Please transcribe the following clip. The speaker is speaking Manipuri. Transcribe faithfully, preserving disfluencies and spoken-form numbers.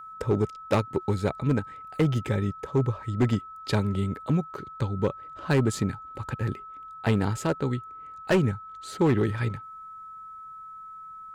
ꯊꯧꯕ ꯇꯥꯛꯄ ꯑꯣꯖꯥ ꯑꯃꯅ ꯑꯩꯒꯤ ꯒꯥꯔꯤ ꯊꯧꯕ ꯍꯩꯕꯒꯤ ꯆꯥꯡꯌꯦꯡ ꯑꯃꯨꯛ ꯇꯧꯕ ꯍꯥꯏꯕꯁꯤꯅ ꯄꯥꯈꯠꯍꯜꯂꯤ꯫ ꯑꯩꯅ ꯑꯥꯁꯥ ꯇꯧꯏ ꯑꯩꯅ ꯁꯣꯏꯔꯣꯏ ꯍꯥꯏꯅ꯫